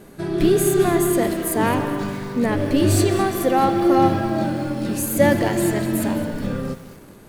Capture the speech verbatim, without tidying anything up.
Pisma srdca napíšimo z roko i svega srca.